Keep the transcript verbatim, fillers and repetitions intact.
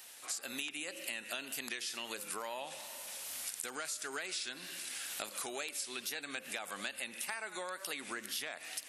immediate and unconditional withdrawal, the restoration of Kuwait's legitimate government, and categorically reject